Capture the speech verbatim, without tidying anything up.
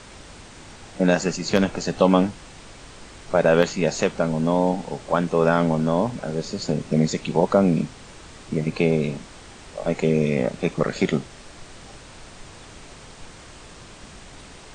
en las decisiones que se toman para ver si aceptan o no, o cuánto dan o no. A veces eh, también se equivocan y, y hay que hay que, hay que corregirlo.